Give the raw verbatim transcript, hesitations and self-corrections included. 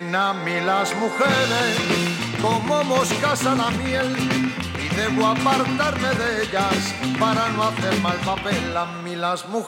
A mí las mujeres como moscas a la miel y debo apartarme de ellas para no hacer mal papel. A mí las mujeres